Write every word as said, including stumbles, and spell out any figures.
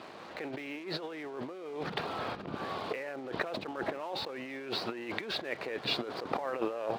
can be easily removed, and the customer can also use the gooseneck hitch that's a part of the